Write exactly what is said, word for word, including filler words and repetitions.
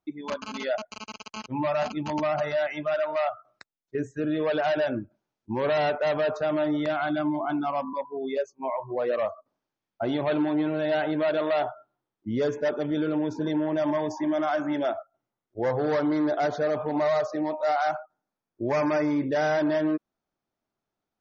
والدنيا. ثم راقبوا الله يا عباد الله في السر والعلن مراقبة من يعلم أن ربه يسمعه ويراه. أيها المؤمنون يا عباد الله، يستقبل المسلمون موسما عظيما وهو من أشرف مواسم الطاعة وميدانا